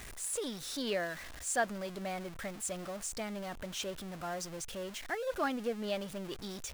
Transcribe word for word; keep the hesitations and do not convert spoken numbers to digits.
See here, suddenly demanded Prince Zingle, standing up and shaking the bars of his cage. Are you going to give me anything to eat?